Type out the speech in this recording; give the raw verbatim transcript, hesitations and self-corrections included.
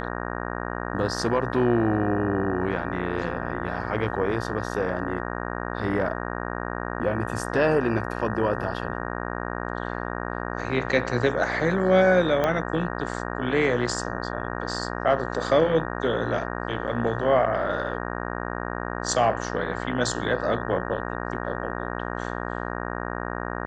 بس برضو يعني هي حاجة كويسة، بس يعني هي يعني تستاهل انك تفضي وقت عشانها. هي كانت هتبقى حلوة لو أنا كنت في كلية لسه مثلا، بس بعد التخرج آه، لا بيبقى الموضوع آه، صعب شوية، في مسؤوليات أكبر برضه بتبقى موجودة.